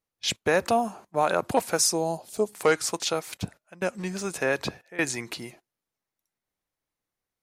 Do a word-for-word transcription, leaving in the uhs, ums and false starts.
Später war er Professor für Volkswirtschaft an der Universität Helsinki.